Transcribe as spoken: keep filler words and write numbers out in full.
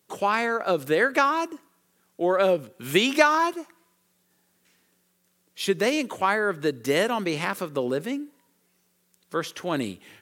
choir of their God or of the God? Should they inquire of the dead on behalf of the living? Verse twenty,